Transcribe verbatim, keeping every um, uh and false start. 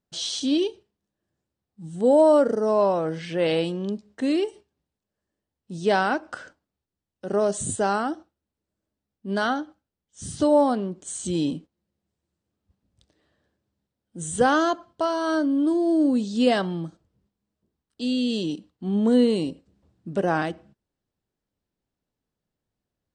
Наші вороженьки, як роса на сонці. Запануєм і ми, браття,